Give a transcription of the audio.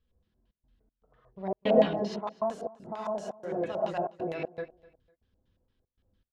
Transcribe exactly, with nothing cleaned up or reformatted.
Right, and then process process through it of